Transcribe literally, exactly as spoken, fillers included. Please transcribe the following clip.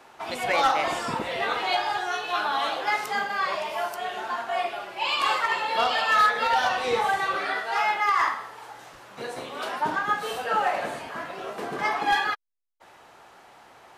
Miss Fuentes. Sa mga pictures.